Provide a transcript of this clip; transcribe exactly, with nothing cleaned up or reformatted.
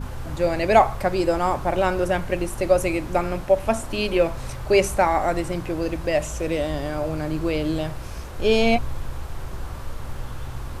Giovane, però capito, no? Parlando sempre di queste cose che danno un po' fastidio, questa ad esempio potrebbe essere una di quelle. E